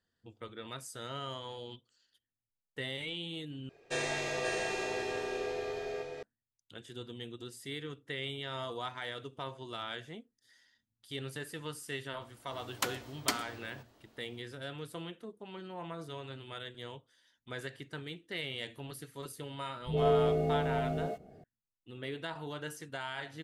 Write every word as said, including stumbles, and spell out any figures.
com programação. Tem, antes do Domingo do Círio, tem a- o Arraial do Pavulagem, que não sei se você já ouviu falar dos dois bumbás, né? Que tem, eles, é, são muito comuns no Amazonas, no Maranhão, mas aqui também tem. É como se fosse uma, uma parada no meio da rua da cidade